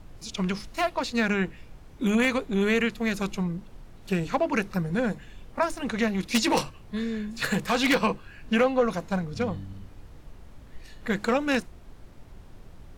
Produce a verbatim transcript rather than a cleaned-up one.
점점 후퇴할 것이냐를 의회, 의회를 통해서 좀 이렇게 협업을 했다면은 프랑스는 그게 아니고 뒤집어! 음. 다 죽여! 이런 걸로 갔다는 거죠. 음. 그, 그런 면에서